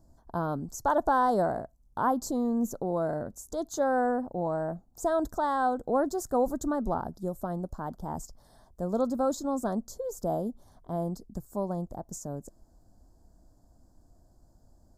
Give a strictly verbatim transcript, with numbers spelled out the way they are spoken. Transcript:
um, Spotify or iTunes or Stitcher or SoundCloud, or just go over to my blog. You'll find the podcast, the little devotionals on Tuesday, and the full-length episodes.